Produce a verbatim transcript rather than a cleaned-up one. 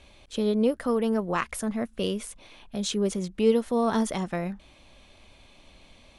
She had a new coating of wax on her face, and she was as beautiful as ever.